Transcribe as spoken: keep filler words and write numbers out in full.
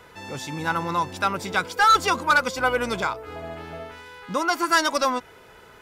よし、皆の者、北の地じゃ、北の地をくまなく調べるのじゃ。どんな些細なことも